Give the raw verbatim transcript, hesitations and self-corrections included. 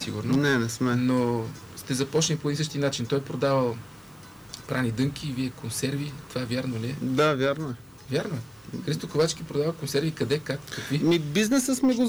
сигурно. Не, не сме. Но сте започнали по един същи начин. Той продавал прани дънки, вие консерви. Това е вярно ли? Да, вярно е. Вярно е. Христо Ковачки продава консерви къде, как, какви? Ми, бизнеса сме го